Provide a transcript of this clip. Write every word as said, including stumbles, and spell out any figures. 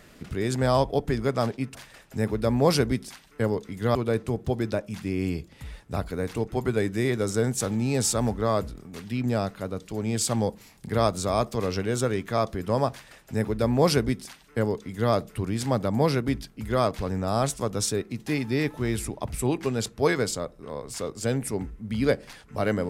i prezime, a opet gledam i nego da može biti, evo, i grad, da je to pobjeda ideje. Dakle, da je to pobjeda ideje, da Zenica nije samo grad dimnjaka, da to nije samo grad zatvora, željezare i kape doma, nego da može biti, evo, i grad turizma, da može biti i grad planinarstva, da se i te ideje koje su apsolutno nespojive sa, sa Zenicom bile, barem evo